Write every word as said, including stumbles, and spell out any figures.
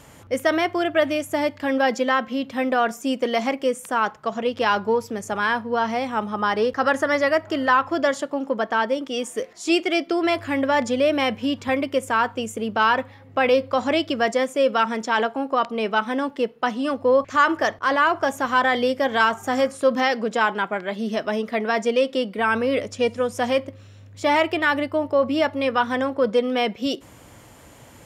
इस समय पूरे प्रदेश सहित खंडवा जिला भी ठंड और शीतलहर के साथ कोहरे के आगोश में समाया हुआ है। हम हमारे खबर समय जगत के लाखों दर्शकों को बता दें कि इस शीत ऋतु में खंडवा जिले में भी ठंड के साथ तीसरी बार पड़े कोहरे की वजह से वाहन चालकों को अपने वाहनों के पहियों को थामकर अलाव का सहारा लेकर रात सहित सुबह गुजारना पड़ रही है। वहीं खंडवा जिले के ग्रामीण क्षेत्रों सहित शहर के नागरिकों को भी अपने वाहनों को दिन में भी